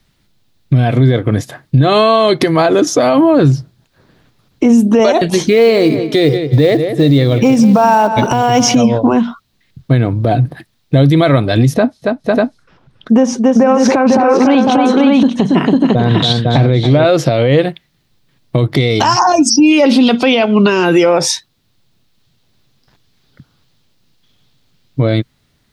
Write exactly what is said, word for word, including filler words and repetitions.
Me voy a rudear con esta. No, qué malos somos. ¿Es dead? Parece que, ¿qué? Dead sería igual que. Es bad. Ay, sí, bueno. Bueno, bad. La última ronda, ¿lista? ¿Está? ¿Está? De Oscar arreglados, a ver. Ok. Ay, sí, al fin le pegué una, adiós. Bueno.